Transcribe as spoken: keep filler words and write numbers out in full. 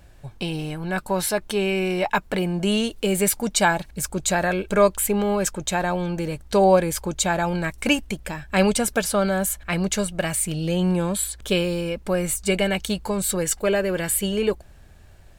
Eh, una cosa que aprendí es escuchar, escuchar al próximo, escuchar a un director, escuchar a una crítica. Hay muchas personas, hay muchos brasileños que pues llegan aquí con su escuela de Brasil